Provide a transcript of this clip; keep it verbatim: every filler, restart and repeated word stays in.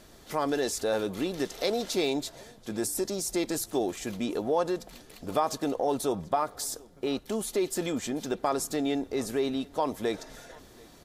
Prime Minister have agreed that any change to the city status quo should be avoided. The Vatican also backs a two-state solution to the Palestinian-Israeli conflict.